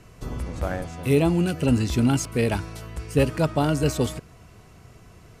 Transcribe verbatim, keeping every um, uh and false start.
Eran una transición áspera, ser capaz de sostener